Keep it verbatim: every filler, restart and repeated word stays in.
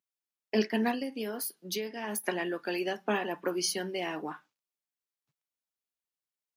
El Canal de Dios llega hasta la localidad para la provisión de agua.